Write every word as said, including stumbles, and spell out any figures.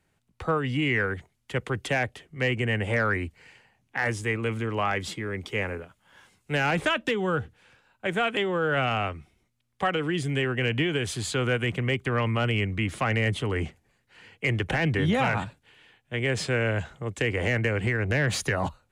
per year to protect Meghan and Harry as they live their lives here in Canada. Now, I thought they were, I thought they were, uh, part of the reason they were going to do this is so that they can make their own money and be financially independent. Yeah. But I guess uh, they'll take a handout here and there still.